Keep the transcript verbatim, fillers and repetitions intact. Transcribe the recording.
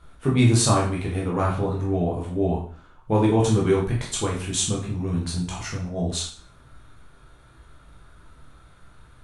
From either side we could hear the rattle and roar of war, while the automobile picked its way through smoking ruins and tottering walls.